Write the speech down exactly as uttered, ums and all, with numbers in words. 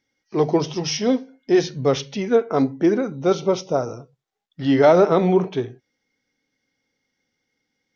La construcció és bastida amb pedra desbastada, lligada amb morter.